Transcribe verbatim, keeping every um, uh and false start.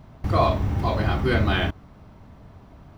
ก็ออกไปหาเพื่อนมา